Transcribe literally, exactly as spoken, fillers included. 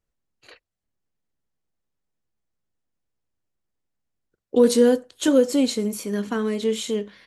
我觉得这个最神奇的范围就是